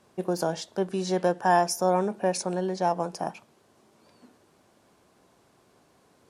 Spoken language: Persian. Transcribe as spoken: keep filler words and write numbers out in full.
میگذاشت، به ویژه به پرستاران و پرسنل جوانتر.